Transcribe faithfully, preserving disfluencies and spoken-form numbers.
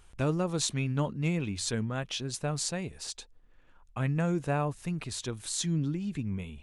Thou lovest me not nearly so much as thou sayest. I know thou thinkest of soon leaving me,